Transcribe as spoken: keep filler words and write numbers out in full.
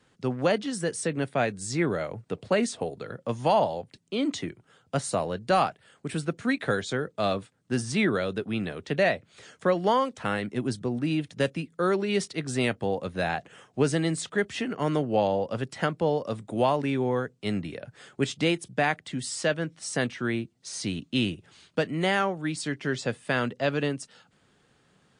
The wedges that signified zero, the placeholder, evolved into a solid dot, which was the precursor of the zero that we know today. For a long time, it was believed that the earliest example of that was an inscription on the wall of a temple of Gwalior, India, which dates back to seventh century C E. But now researchers have found evidence